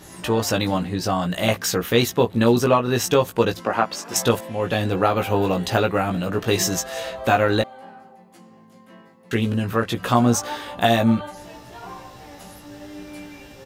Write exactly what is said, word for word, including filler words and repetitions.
to us, anyone who's on X or Facebook knows a lot of this stuff, but it's perhaps the stuff more down the rabbit hole on Telegram and other places that are less extreme in inverted commas. Um,